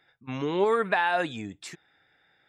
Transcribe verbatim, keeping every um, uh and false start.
more value to